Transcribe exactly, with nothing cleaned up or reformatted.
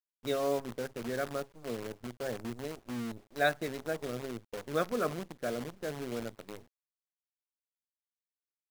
yo, yo era más como de película de Disney y la película que más me gustó. Y más por la música, la música es muy buena también.